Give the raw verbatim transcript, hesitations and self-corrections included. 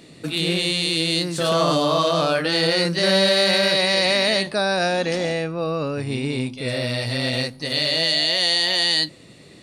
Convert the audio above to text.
की छोड़ दे करे वो ही कहते